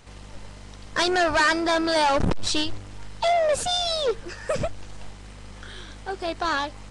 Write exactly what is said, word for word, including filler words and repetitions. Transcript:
I'm a random little fishy in the sea. Okay, bye.